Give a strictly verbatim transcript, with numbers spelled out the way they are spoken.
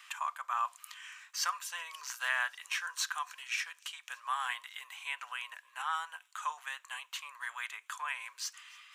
talk about some things that insurance companies should keep in mind in handling non-COVID nineteen related claims